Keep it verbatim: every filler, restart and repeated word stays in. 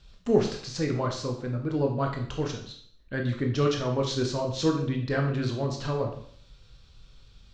forced to say to myself in the middle of my contortions, and you can judge how much this uncertainty damages one's talent.